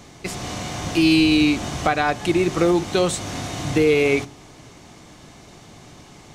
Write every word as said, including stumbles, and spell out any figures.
y para adquirir productos de